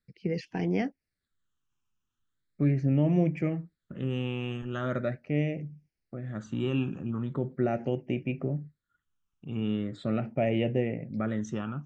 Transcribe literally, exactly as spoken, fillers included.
aquí de España? Pues no mucho. Eh, la verdad es que, pues así el, el único plato típico eh, son las paellas de valencianas.